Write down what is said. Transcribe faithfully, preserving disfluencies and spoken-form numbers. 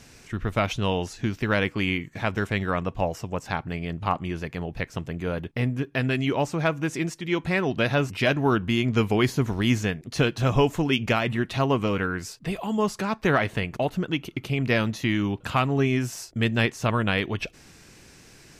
through professionals who theoretically have their finger on the pulse of what's happening in pop music and will pick something good. And and then you also have this in-studio panel that has Jedward being the voice of reason to, to hopefully guide your televoters. They almost got there, I think. Ultimately, it came down to Connolly's Midnight Summer Night, which